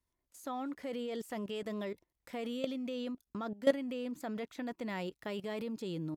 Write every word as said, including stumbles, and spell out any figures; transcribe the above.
സോൺഘരിയൽ സങ്കേതങ്ങൾ ഘരിയലിന്റെയും മഗ്ഗറിന്റെയും സംരക്ഷണത്തിനായി കൈകാര്യം ചെയ്യുന്നു.